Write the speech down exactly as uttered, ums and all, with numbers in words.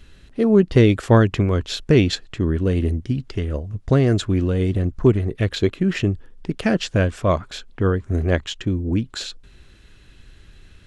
It would take far too much space to relate in detail the plans we laid and put in execution to catch that fox during the next two weeks.